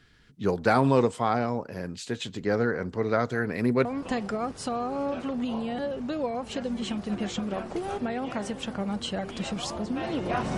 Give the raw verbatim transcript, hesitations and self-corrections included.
You'll download a file and stitch it together and put it out there, and anybody... Tego, co w Lublinie było w siedemdziesiątym pierwszym roku, mają okazję przekonać się, jak to się wszystko zmieniło.